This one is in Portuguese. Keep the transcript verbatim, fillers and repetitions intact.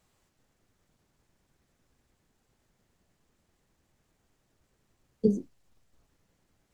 Ex-